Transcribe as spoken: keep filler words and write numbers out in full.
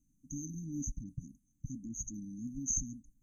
daily newspaper published in Riverside,